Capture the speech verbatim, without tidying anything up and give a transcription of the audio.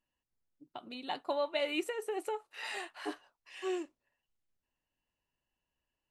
Camila, ¿cómo me dices eso?